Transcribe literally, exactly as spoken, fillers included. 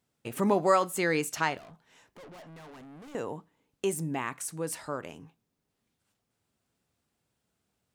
from a World Series title. But what no one knew is Max was hurting.